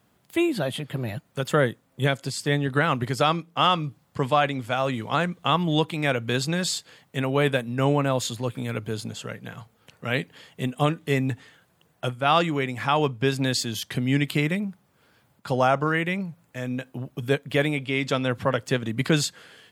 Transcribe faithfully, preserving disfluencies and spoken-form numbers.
fees I should command. That's right. You have to stand your ground because I'm I'm providing value. I'm I'm looking at a business in a way that no one else is looking at a business right now, right? In un, in evaluating how a business is communicating, collaborating, and the, getting a gauge on their productivity. Because